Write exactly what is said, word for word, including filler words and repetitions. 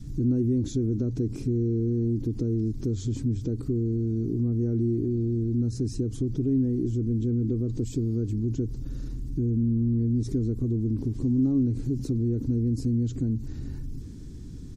największy wydatek i tutaj też żeśmy się tak umawiali na sesji absolutoryjnej, że będziemy dowartościowywać budżet Miejskiego Zakładu Budynków Komunalnych, co by jak najwięcej mieszkań